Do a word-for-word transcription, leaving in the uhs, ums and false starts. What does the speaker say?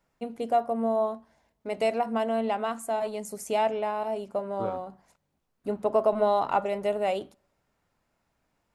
implica como meter las manos en la masa y ensuciarla y Claro. como, y un poco como aprender de ahí.